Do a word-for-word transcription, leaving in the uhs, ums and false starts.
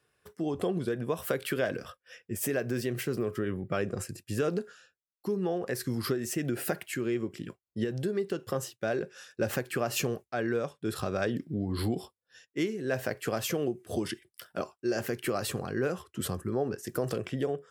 pour autant que vous allez devoir facturer à l'heure. Et c'est la deuxième chose dont je vais vous parler dans cet épisode. Comment est-ce que vous choisissez de facturer vos clients ? Il y a deux méthodes principales, la facturation à l'heure de travail ou au jour, et la facturation au projet. Alors, la facturation à l'heure, tout simplement, bah, c'est quand un client